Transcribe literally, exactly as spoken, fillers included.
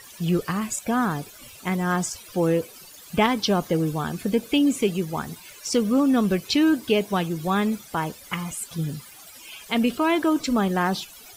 you ask God and ask for that job that we want, for the things that you want. So rule number two, get what you want by asking. And before I go to my last